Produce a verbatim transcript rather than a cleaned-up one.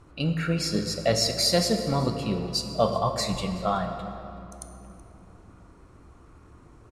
increases as successive molecules of oxygen bind.